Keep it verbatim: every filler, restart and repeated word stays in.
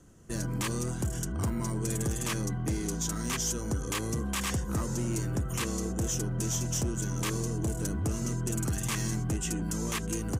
That mud, on my way to hell, bitch, I ain't showing up. I'll be in the club with your bitch, you choosing up. With that blunt up in my hand, bitch, you know I get no